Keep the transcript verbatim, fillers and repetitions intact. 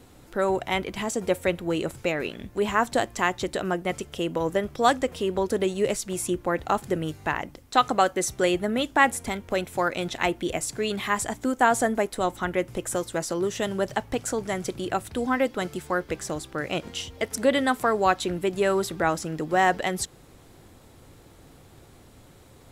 Pro, and it has a different way of pairing. We have to attach it to a magnetic cable, then plug the cable to the U S B C port of the MatePad. Talk about display. The MatePad's ten point four inch I P S screen has a two thousand by twelve hundred pixels resolution with a pixel density of two hundred twenty-four pixels per inch. It's good enough for watching videos, browsing the web, and